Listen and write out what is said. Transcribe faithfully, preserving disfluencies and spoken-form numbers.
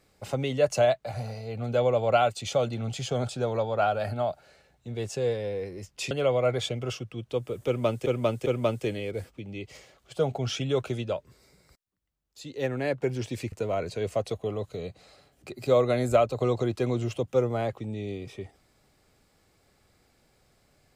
la famiglia c'è e non devo lavorarci, i soldi non ci sono, ci devo lavorare, no, invece ci bisogna lavorare sempre su tutto per, per, mantenere, per, mantenere, per mantenere, quindi questo è un consiglio che vi do. Sì, e non è per giustificare, cioè io faccio quello che, che, che ho organizzato, quello che ritengo giusto per me, quindi sì.